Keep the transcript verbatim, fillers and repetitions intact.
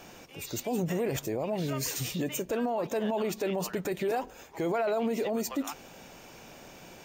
Parce que je pense que vous pouvez l'acheter, vraiment. C'est tellement, tellement riche, tellement spectaculaire que voilà, là on m'explique.